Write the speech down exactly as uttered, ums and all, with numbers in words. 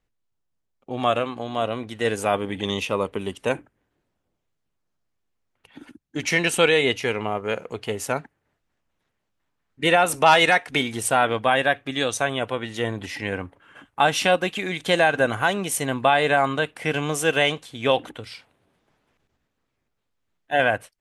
Umarım umarım gideriz abi bir gün inşallah birlikte. Üçüncü soruya geçiyorum abi. Okey sen. Biraz bayrak bilgisi abi. Bayrak biliyorsan yapabileceğini düşünüyorum. Aşağıdaki ülkelerden hangisinin bayrağında kırmızı renk yoktur? Evet.